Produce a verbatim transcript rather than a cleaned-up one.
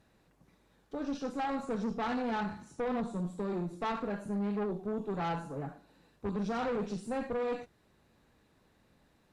Požeško-slavonska županija s ponosom stoji uz Pakrac na njegovu putu razvoja, podržavajući sve projekte